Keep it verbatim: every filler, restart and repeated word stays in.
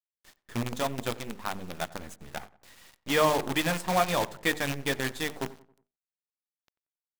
긍정적인 반응을 나타냈습니다. 이어 우리는 상황이 어떻게 전개될지 곧